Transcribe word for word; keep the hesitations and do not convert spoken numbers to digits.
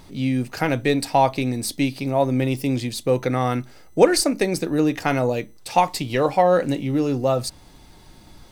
You've kind of been talking and speaking, all the many things you've spoken on. What are some things that really kind of like talk to your heart and that you really love?